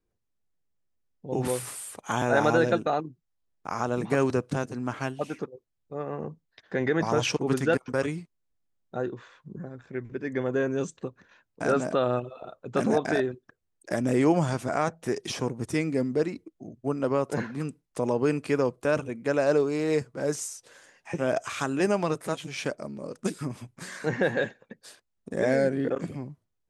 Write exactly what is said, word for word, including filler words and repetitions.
والله. اوف على ايام ما ده على ال... اكلت عنده. على محط الجودة بتاعة المحل، محطة الرمل. اه آه. كان جامد وعلى فشخ شوربة وبالذات. الجمبري. اي اوف، يخرب بيت الجمدان يا اسطى. يا انا اسطى، انت طلبت انا ايه؟ انا يومها فقعت شوربتين جمبري، وكنا بقى طالبين طلبين كده وبتاع. الرجالة قالوا ايه بس، احنا حلنا ما نطلعش في الشقة النهاردة. يعني. يلا.